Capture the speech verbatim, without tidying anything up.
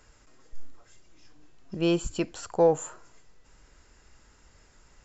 вести псков